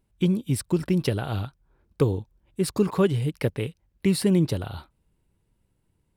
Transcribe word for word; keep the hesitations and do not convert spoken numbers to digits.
ᱤᱧ ᱤᱥᱠᱩᱞ ᱛᱤᱧ ᱪᱟᱞᱟᱜᱼᱟ ᱛᱚ ᱤᱥᱠᱩᱞ ᱠᱷᱚᱡ ᱦᱮᱡ ᱠᱟᱛᱮ ᱴᱤᱭᱩᱥᱚᱱᱤᱧ ᱪᱟᱞᱟᱜᱼᱟ ᱾